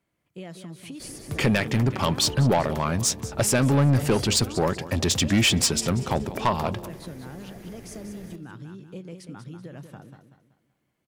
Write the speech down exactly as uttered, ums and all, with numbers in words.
et à son fils. Connecting the pumps and water lines, assembling the filter support and distribution system called the pod, l'ex-ami du mari et l'ex-mari de la femme.